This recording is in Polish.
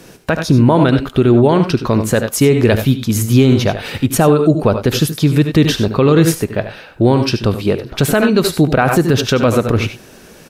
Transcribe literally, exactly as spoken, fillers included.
Taki moment, który łączy koncepcję, grafiki, zdjęcia i cały układ, te wszystkie wytyczne, kolorystykę, łączy to w jedno. Czasami do współpracy też trzeba zaprosić